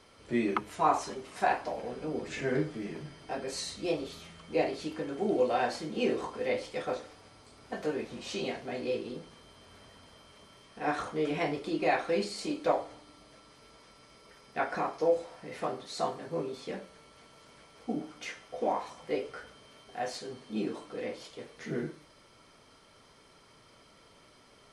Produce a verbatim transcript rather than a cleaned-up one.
发生发到nó sé agus dhéananig gar chi go na bhla san íoch go réisce chus aú siad mai dhé ach nu hennig í gachas sí do na cató é fan san na húiche hút chwach dic as an íoch go réisce